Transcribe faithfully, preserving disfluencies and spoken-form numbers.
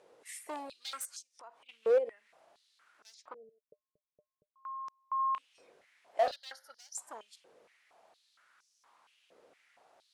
Foi, mas tipo, a primeira, acho que eu, eu gosto bastante.